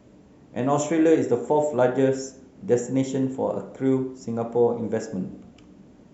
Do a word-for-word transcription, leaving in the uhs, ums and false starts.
and Australia is the fourth largest destination for accrue Singapore investment